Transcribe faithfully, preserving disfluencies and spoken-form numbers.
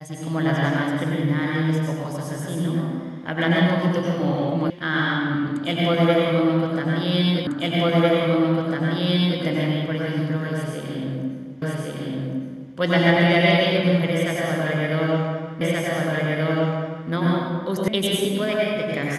así como las ramas criminales o cosas así, ¿no? Hablando un poquito como, como um, el poder económico también, el poder económico también, de tener, por ejemplo, este, este, pues la cantidad de mujeres a su alrededor, de a su alrededor, ¿no? Usted, ese tipo de, de casos.